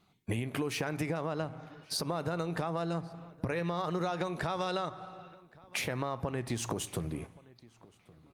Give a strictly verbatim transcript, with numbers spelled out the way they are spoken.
నీ ఇంట్లో శాంతి కావాలా, సమాధానం కావాలా, ప్రేమ అనురాగం కావాలా, క్షమాపణ తీసుకొస్తుంది.